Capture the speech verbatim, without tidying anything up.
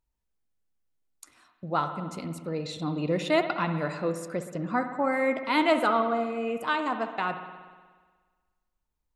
Welcome to Inspirational Leadership. I'm your host, Kristen Harcourt, and as always, I have a fab